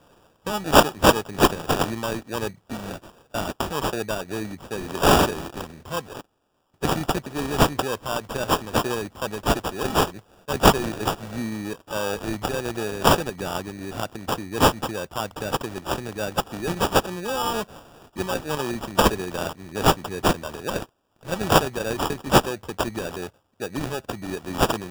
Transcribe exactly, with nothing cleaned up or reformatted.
Don't be sick, sick, sick, sick. You might want to be uh, careful about where you say it in public. If you typically listen to a podcast in a very public situation, like say if you uh, go to the synagogue and you happen to listen to a podcast in the synagogue situation, well, you might want to reconsider that and listen to it another way. Having said that, I think we start to together that you have to be at least